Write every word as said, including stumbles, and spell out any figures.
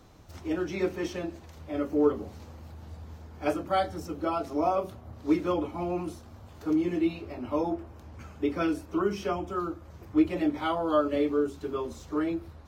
energy efficient, and affordable. As a practice of God's love, we build homes, community, and hope, because through shelter, we can empower our neighbors to build strength